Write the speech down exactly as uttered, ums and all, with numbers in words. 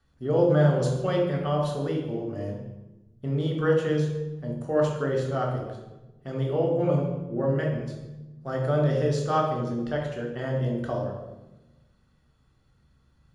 The old man was quite an obsolete old man, in knee breeches and coarse gray stockings, and the old woman wore mittens, like unto his stockings in texture and in color.